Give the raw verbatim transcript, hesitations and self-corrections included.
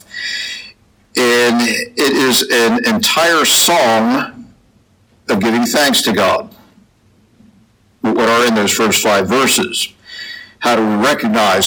And it is an entire song of giving thanks to God. What are in those first five verses? How do we recognize